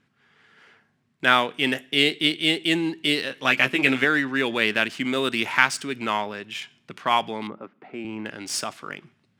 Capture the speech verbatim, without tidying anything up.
Now, in, in, in, in like I think in a very real way, that humility has to acknowledge the problem of pain and suffering.